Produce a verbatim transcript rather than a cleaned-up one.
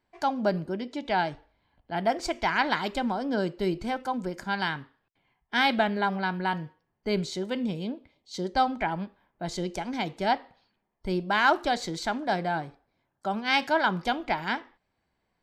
công bình của Đức Chúa Trời là Đấng sẽ trả lại cho mỗi người tùy theo công việc họ làm. Ai bền lòng làm lành, tìm sự vinh hiển, sự tôn trọng và sự chẳng hề chết, thì báo cho sự sống đời đời. Còn ai có lòng chống trả,